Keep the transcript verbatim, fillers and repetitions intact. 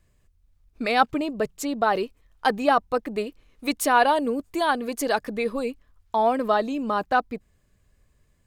ਮੈਂ ਆਪਣੇ ਬੱਚੇ ਬਾਰੇ ਅਧਿਆਪਕ ਦੇ ਵਿਚਾਰਾਂ ਨੂੰ ਧਿਆਨ ਵਿੱਚ ਰੱਖਦੇ ਹੋਏ ਆਉਣ ਵਾਲੀ ਮਾਤਾ ਪਿਤਾ